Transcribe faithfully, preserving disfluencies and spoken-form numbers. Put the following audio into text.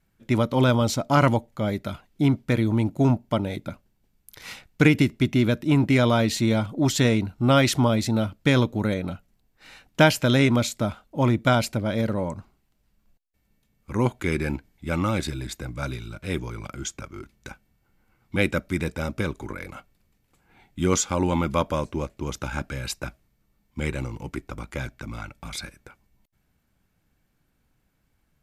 Pitivät olevansa arvokkaita imperiumin kumppaneita. Britit pitivät intialaisia usein naismaisina pelkureina. Tästä leimasta oli päästävä eroon. Rohkeiden ja naisellisten välillä ei voi olla ystävyyttä. Meitä pidetään pelkureina. Jos haluamme vapautua tuosta häpeästä, meidän on opittava käyttämään aseita.